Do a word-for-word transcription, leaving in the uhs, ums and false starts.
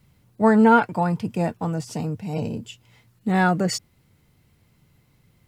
we're not going to get on the same page. Now, this